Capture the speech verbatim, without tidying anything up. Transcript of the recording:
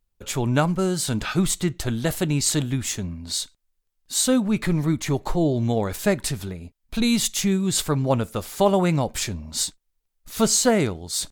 Virtual numbers and hosted telephony solutions. So we can route your call more effectively, please choose from one of the following options. For sales,